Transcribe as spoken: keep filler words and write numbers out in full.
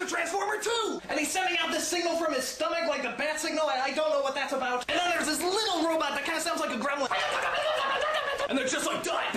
Transformer two! And he's sending out this signal from his stomach, like the bat signal. I, I don't know what that's about. And then there's this little robot that kind of sounds like a gremlin. And they're just like, die!